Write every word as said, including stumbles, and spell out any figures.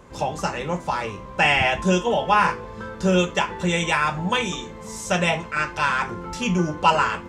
ของสถานีรถไฟแต่เธอก็บอกว่าเธอจะพยายามไม่แสดงอาการที่ดูประหลาด